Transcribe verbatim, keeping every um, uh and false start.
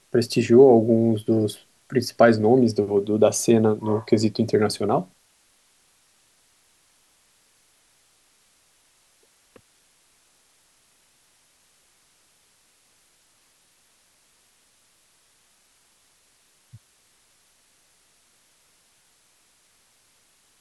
prestigiou alguns dos principais nomes do, do- da cena no quesito internacional?